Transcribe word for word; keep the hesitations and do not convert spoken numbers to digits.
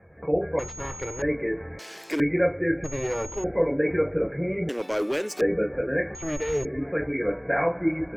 Cold front's not going to make it. Going to get up there to the uh, cold front will make it up to the Panhandle by Wednesday, but for the next three days, it looks like we got a southeast